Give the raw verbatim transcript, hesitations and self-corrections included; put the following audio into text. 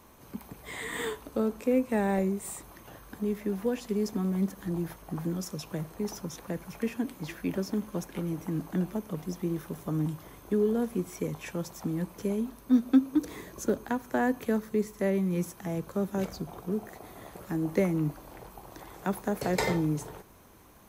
Okay guys, and if you've watched to this moment and if you've not subscribed, please subscribe. Subscription is free, it doesn't cost anything. I'm part of this beautiful family. You will love it here, trust me. Okay. So after carefully stirring it, I cover to cook, and then after five minutes